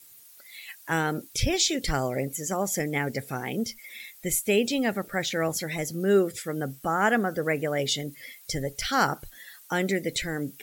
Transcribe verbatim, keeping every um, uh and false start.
Um, tissue tolerance is also now defined. The staging of a pressure ulcer has moved from the bottom of the regulation to the top under the term